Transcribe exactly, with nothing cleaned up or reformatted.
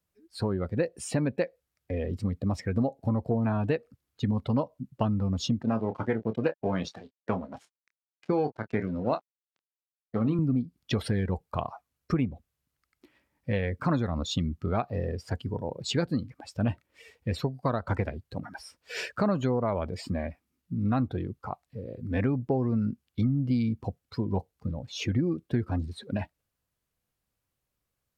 そういうわけで、せめて、えー、いつも言ってますけれども、このコーナーで地元のバンドの新譜などをかけることで応援したいと思います。今日かけるのは、よにん組女性ロッカー、プリモ。えー、彼女らの新譜が、えー、先頃しがつに出ましたね、えー。そこからかけたいと思います。彼女らはですね、なんというか、えー、メルボルンインディーポップロックの主流という感じですよね。